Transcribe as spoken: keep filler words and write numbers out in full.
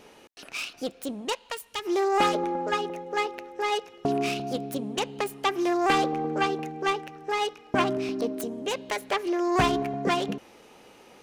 Я тебе поставлю лайк, лайк, лайк, лайк. Я тебе поставлю лайк, лайк, лайк, лайк, лайк. Я тебе поставлю лайк, лайк.